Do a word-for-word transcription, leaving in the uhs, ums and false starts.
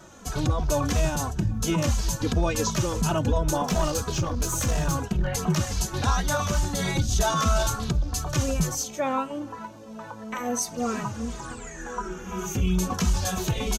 Columbo now, yeah, your boy is strong. I don't blow my horn, I let the trumpet sound. Lion Nation, we are strong as one.